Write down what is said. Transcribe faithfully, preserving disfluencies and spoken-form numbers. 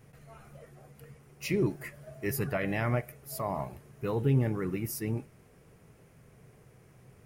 "Juke" is a dynamic song, building and releasing